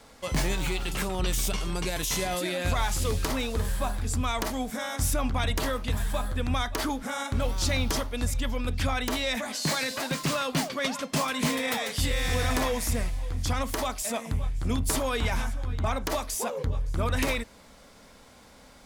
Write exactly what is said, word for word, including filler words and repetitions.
Then hit the corner, something I gotta show ya. Yeah. Ride so clean, what the fuck is my roof? Huh? Somebody girl get fucked in my coupe. Huh? No chain dripping, let's give them the Cartier. Fresh. Right after the club, we brings the party here. Yeah. Where the hoes at? Tryna fuck something. New toy out, about a buck something. Know the haters.